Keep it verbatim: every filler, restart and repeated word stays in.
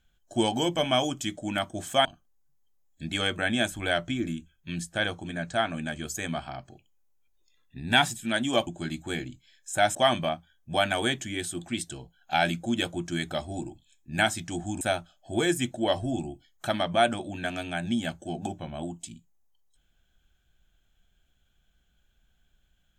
Kuogopa mauti kuna kufanya. Ndio Waebrania sura ya pili mstari wa kumi na tano inavyosema hapo. Nasi tunajua kweli kweli sasa kwamba Bwana wetu Yesu Kristo alikuja kutuweka huru, nasi tu huru. Sasa huwezi kuwa huru kama bado unang'ang'ania kuogopa mauti.